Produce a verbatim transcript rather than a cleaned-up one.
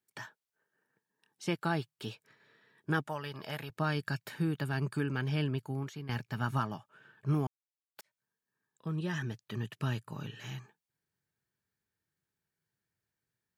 vettä. Se kaikki, Napolin eri paikat, hyytävän kylmän helmikuun sinertävä valo, nuo on jähmettynyt paikoilleen.